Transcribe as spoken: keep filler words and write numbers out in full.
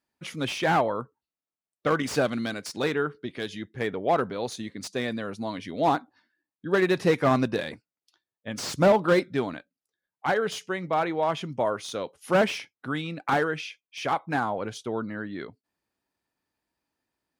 from the shower thirty-seven minutes later because you pay the water bill so you can stay in there as long as you want. You're ready to take on the day and smell great doing it. Irish Spring Body Wash and Bar Soap. Fresh, green, Irish. Shop now at a store near you.